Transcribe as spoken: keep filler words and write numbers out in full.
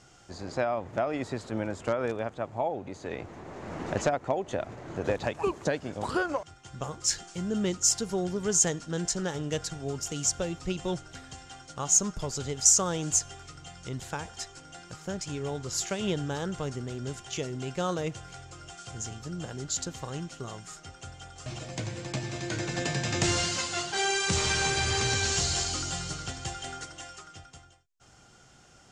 It's our value system in Australia we have to uphold, you see. It's our culture that they're take, taking on. But in the midst of all the resentment and anger towards these boat people are some positive signs. In fact, a thirty-year-old Australian man by the name of Joe Migalo has even managed to find love.